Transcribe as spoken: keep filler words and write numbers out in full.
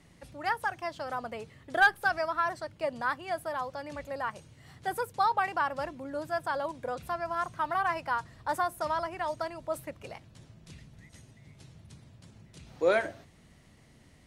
पुण्यासारख्या शहरामध्ये ड्रग्सचा व्यवहार शक्य नाही असं राऊतांनी म्हटलेलं आहे। तसंच पब आणि बारवर बुलडोझर चालवून ड्रग्सचा व्यवहार थांबणार आहे का असा सवालही राऊतांनी उपस्थित केलाय। पण